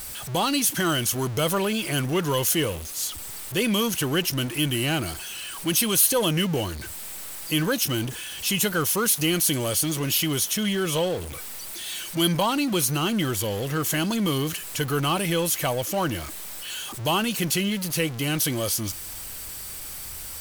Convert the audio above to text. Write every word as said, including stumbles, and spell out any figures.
Bonnie's parents were Beverly and Woodrow Fields. They moved to Richmond, Indiana, when she was still a newborn. In Richmond, she took her first dancing lessons when she was two years old. When Bonnie was nine years old, her family moved to Granada Hills, California. Bonnie continued to take dancing lessons